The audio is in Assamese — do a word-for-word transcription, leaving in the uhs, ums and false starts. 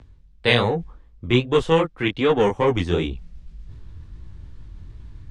তেওঁ বিগ বছৰ তৃতীয় বৰ্ষৰ বিজয়ী।